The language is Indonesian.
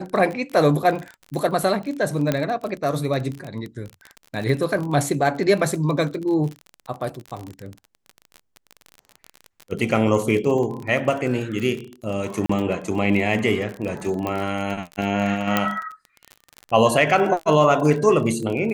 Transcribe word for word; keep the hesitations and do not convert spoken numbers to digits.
peran kita loh, bukan bukan masalah kita sebenarnya. Kenapa kita harus diwajibkan gitu? Nah, di situ kan masih berarti dia masih memegang teguh apa itu punk gitu. Berarti Kang Novi itu hebat ini. Jadi uh, cuma nggak cuma ini aja ya, nggak cuma uh, kalau saya kan kalau lagu itu lebih seneng ini